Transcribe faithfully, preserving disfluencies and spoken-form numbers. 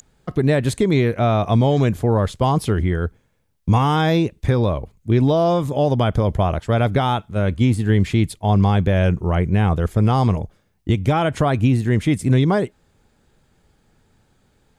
But Ned, just give me a, a moment for our sponsor here, MyPillow. We love all the MyPillow products, right? I've got the Geezy Dream sheets on my bed right now. They're phenomenal. You got to try Geezy Dream sheets. You know, you might